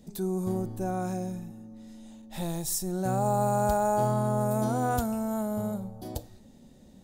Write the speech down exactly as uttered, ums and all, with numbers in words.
तू होता है है सिला